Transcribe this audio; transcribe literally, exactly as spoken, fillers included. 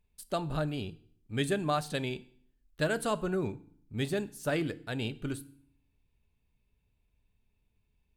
స్తంభాన్ని mizzen mast అని, తెరచాపను mizzen సైల్ అని పిలుస్తారు.